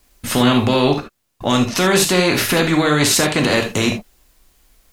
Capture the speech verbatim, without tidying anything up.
Flambeau on Thursday, February second at eight